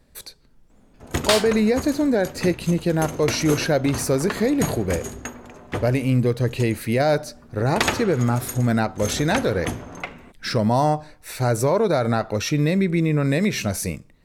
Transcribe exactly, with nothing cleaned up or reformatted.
قابلیتتون در تکنیک نقاشی و شبیه سازی خیلی خوبه، ولی این دوتا کیفیت ربطی به مفهوم نقاشی نداره. شما فضا رو در نقاشی نمیبینین و نمیشناسین،